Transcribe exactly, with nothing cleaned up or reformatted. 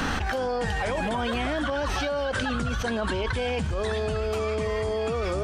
म यहाँ बस्यो तिमीसँग भेटेको।